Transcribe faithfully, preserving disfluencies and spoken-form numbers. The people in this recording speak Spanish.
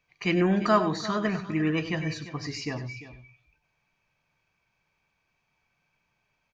que nunca abusó de los privilegios de su posición.